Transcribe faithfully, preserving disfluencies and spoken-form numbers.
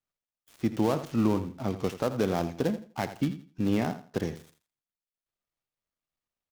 Situats l'un al costat de l'altre, aquí n'hi ha tres.